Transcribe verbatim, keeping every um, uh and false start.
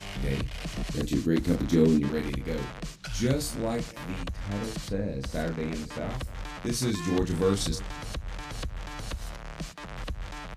Okay, got your great cup of Joe and you're ready to go. Just like the title says, Saturday in the South. This is Georgia Versus.